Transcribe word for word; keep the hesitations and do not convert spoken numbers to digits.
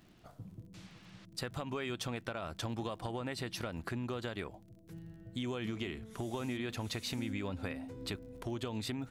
재판부의 요청에 따라 정부가 법원에 제출한 근거자료. 이월 육일 보건의료정책심의위원회, 즉 보정심